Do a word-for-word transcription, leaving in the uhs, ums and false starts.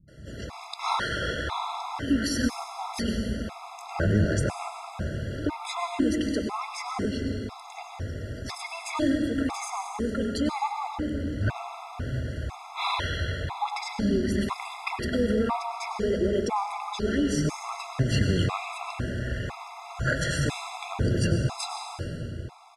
She was